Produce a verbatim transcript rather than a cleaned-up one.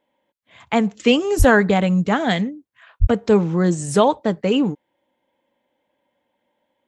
And things are getting done, but the result that they